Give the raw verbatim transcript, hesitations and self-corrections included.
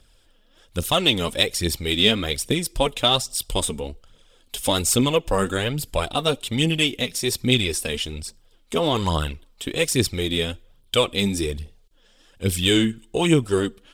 The funding of Access Media makes these podcasts possible. To find similar programs by other community access media stations, go online to access media dot n z. If you or your group